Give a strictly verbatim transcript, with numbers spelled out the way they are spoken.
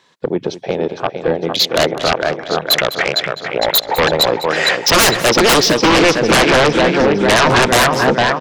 that we just painted top there, and you just drag and drop, drag and drop, start painting the walls accordingly. So, as I was saying, now have